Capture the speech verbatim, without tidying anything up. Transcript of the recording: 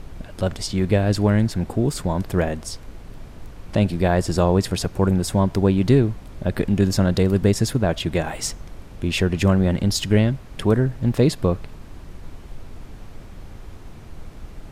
I'd love to see you guys wearing some cool swamp threads. Thank you guys as always for supporting the swamp the way you do. I couldn't do this on a daily basis without you guys. Be sure to join me on Instagram, Twitter, and Facebook.